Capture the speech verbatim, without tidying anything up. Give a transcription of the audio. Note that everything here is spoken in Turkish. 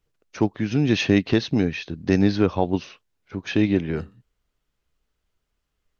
Çok yüzünce şey kesmiyor işte. Deniz ve havuz çok şey geliyor.